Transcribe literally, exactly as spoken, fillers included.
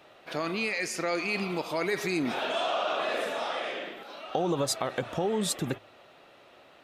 All of us are opposed to the